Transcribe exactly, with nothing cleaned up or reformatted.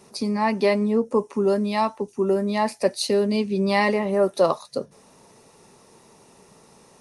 Tina Gagno Populonia Populonia Stazione Vignale Rio Torto.